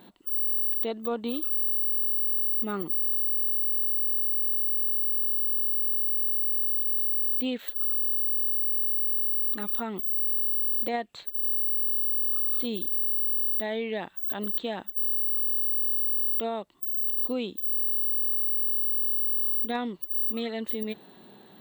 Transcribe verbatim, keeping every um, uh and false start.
dead body mang deep naphang dead sea diarrhea kankia dog kui dump male and female